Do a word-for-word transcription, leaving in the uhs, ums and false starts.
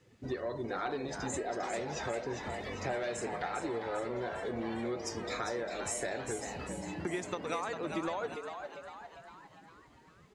Die Originale nicht, die sie aber eigentlich heute teilweise im Radio hören, nur zum Teil als Samples. Du gehst dort rein und die Leute...